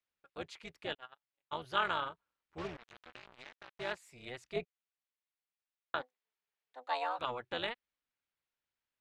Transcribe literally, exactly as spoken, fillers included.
अचकीत केला हांव जाणा, पूण त्या सी एस के तुका येवंक आवडटलें?